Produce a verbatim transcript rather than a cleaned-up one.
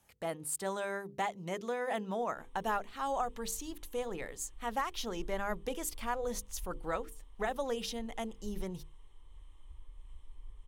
Ben Stiller, Bette Midler, and more about how our perceived failures have actually been our biggest catalysts for growth, revelation, and even